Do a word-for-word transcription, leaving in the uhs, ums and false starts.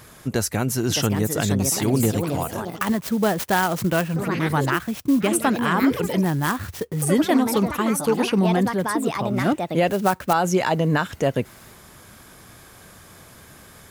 Und das Ganze ist das schon Ganze jetzt eine Mission der Rekorde. Anne Zuber ist da aus dem Deutschlandfunk Nova Nachrichten. Gestern Abend und in der Nacht sind ja noch so ein paar historische Momente dazugekommen. Ne? Ja, das war quasi eine Nacht der Rekorde.